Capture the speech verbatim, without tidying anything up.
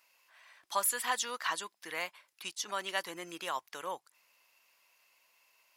버스 사주 가족들의 뒷주머니가 되는 일이 없도록